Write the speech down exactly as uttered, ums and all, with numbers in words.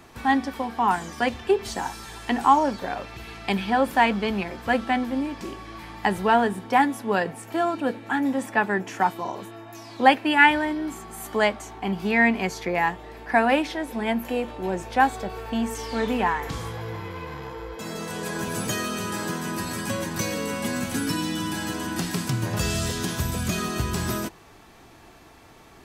plentiful farms like Ipsha and Olive Grove, and hillside vineyards like Benvenuti, as well as dense woods filled with undiscovered truffles. Like the islands, Split, and here in Istria, Croatia's landscape was just a feast for the eyes.